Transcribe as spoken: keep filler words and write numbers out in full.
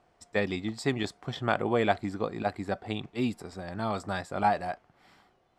It's deadly. Did you see him just push him out of the way like he's got like he's a paint beast or something? That was nice. I like that.